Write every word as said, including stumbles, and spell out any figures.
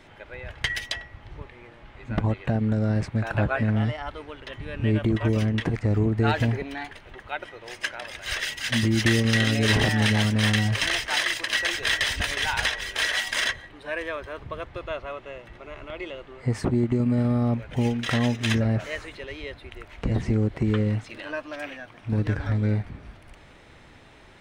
बहुत टाइम लगा इसमें काटने में। वीडियो को एंड तक जरूर देखें, वीडियो में आगे बहुत मजा आने वाला है। इस वीडियो में आपको गांव की लाइफ कैसी होती है वो दिखाएंगे।